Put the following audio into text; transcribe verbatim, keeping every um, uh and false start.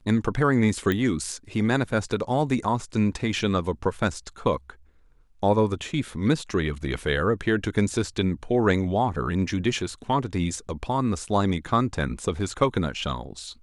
In preparing these for use, he manifested all the ostentation of a professed cook, although the chief mystery of the affair appeared to consist in pouring water in judicious quantities upon the slimy contents of his coconut shells.